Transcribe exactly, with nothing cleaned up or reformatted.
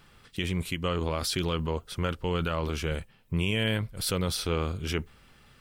Tiež im chýbajú hlasy, lebo Smer povedal, že nie, es en es, že